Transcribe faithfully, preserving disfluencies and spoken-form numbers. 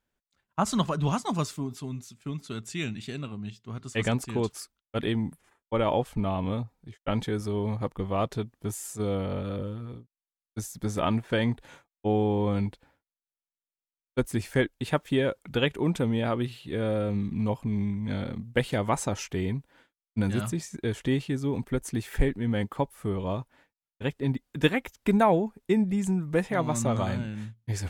Hast du noch, du hast noch was für uns, für uns, für uns zu erzählen? Ich erinnere mich, du hattest Ey, was ganz erzählt. kurz, gerade eben vor der Aufnahme, ich stand hier so, hab gewartet, bis, äh, bis, bis es anfängt und plötzlich fällt, ich habe hier direkt unter mir habe ich ähm, noch einen äh, Becher Wasser stehen und dann ja. sitze ich, äh, stehe ich hier so und plötzlich fällt mir mein Kopfhörer direkt in die, direkt genau in diesen Becher oh Wasser nein. rein. Ich so,